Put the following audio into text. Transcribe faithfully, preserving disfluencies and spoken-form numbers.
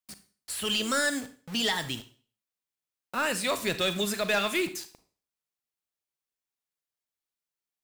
סולימן בלעדי. אה, איזה יופי, אתה אוהב מוזיקה בערבית.